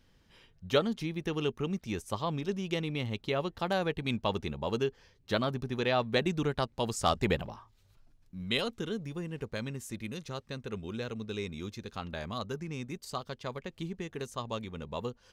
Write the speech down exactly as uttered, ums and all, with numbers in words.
ජන ජීවිතවල ප්‍රමිතිය සහ මිලදී ගැනීමේ හැකියාව කඩා වැටෙමින් පවතින බවද ජනාධිපතිවරයා වැඩිදුරටත් පවසා තිබෙනවා. මේ අතර දිවයිනට පැමිණ සිටින ජාත්‍යන්තර මුල්‍ය අරමුදලේ නියෝජිත කණ්ඩායම අද දිනේදීත් සාකච්ඡාවට කිහිපයකට සහභාගී වන බව